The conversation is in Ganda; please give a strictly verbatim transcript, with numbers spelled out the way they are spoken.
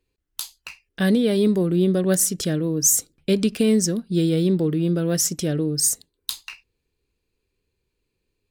Ani yayimba oluyimba lwa City ya Rose? Eddie Kenzo ye yayimba oluyimba lwa City ya Rose.